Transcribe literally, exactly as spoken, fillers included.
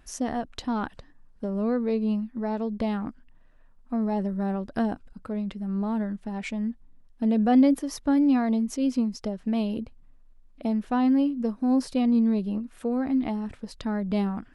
set up taut, the lower rigging rattled down, or rather rattled up, according to the modern fashion, an abundance of spun yarn and seizing stuff made, and finally the whole standing rigging, fore and aft, was tarred down.